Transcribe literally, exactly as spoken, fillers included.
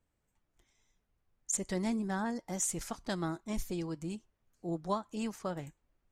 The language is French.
C'est un animal assez fortement inféodé aux bois et aux forêts.